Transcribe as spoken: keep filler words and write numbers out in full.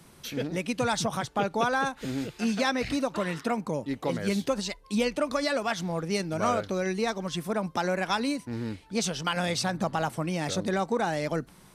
Uh-huh. Le quito las hojas para el koala y ya me quedo con el tronco. Y comes. Y entonces, y el tronco ya lo vas mordiendo, ¿no? Vale. Todo el día como si fuera un palo de regaliz. Uh-huh. Y eso es mano de santo para la fonía. Claro. Eso te lo cura de golpe.